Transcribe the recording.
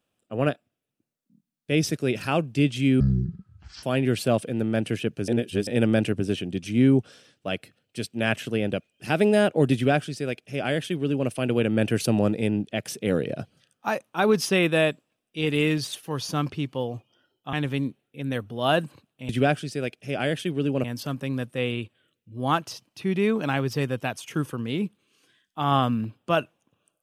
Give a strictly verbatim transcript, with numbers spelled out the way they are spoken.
I want to basically, how did you find yourself in the mentorship position, just in a mentor position? Did you like just naturally end up having that? Or did you actually say like, hey, I actually really want to find a way to mentor someone in X area? I, I would say that it is for some people kind of in, in their blood. And did you actually say like, hey, I actually really want to... And something that they want to do. And I would say that that's true for me. Um, but